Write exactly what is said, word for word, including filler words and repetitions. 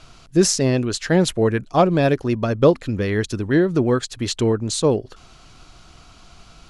This sand was transported automatically by belt conveyors to the rear of the works to be stored and sold.